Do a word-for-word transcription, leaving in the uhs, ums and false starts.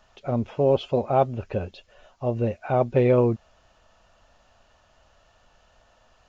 and forceful advocate of the Abeojude.